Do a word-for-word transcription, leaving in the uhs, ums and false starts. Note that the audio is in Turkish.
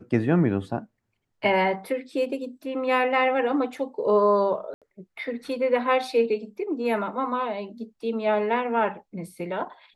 geziyor muydun sen? Ee, Türkiye'de gittiğim yerler var ama çok o, Türkiye'de de her şehre gittim diyemem ama gittiğim yerler var mesela.